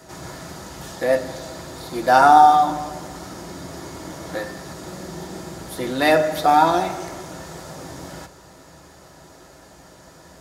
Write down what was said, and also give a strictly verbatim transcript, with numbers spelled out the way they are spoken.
That sit down. That sit left side.